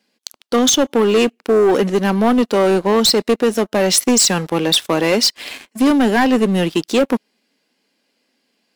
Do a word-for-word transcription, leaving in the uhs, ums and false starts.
τόσο πολύ που ενδυναμώνει το εγώ σε επίπεδο παραισθήσεων πολλές φορές, δύο μεγάλοι δημιουργικοί